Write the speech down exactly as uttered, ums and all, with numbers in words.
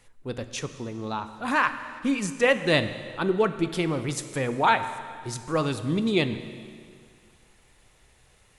with a chuckling laugh. Aha! He is dead then! And what became of his fair wife, his brother's minion?